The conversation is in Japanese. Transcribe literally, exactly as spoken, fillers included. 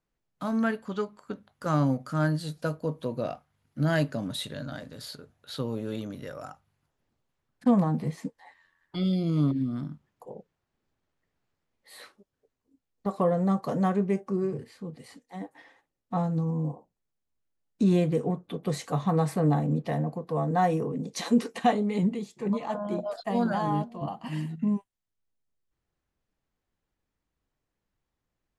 あんまり孤独感を感じたことがないかもしれないです。そういう意味では。そうなんですね。うん。こう、そうだからなんか、なるべく、そうですね。あの、家で夫としか話さないみたいなことはないように、ちゃんと対面で人に会っていああ、きたいそうなんですなとは、ね。うん